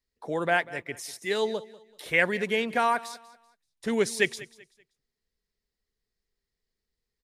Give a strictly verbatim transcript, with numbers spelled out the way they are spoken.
quarterback that could still carry the Gamecocks to a six